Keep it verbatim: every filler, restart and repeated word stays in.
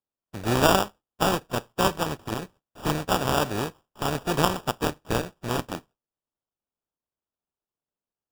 জিলা আৰু ক্ষেত্ৰৰ জ্যামিতিৰ চিন্তাধাৰাবোৰ সংশোধন সাপেক্ষে নৈতিক।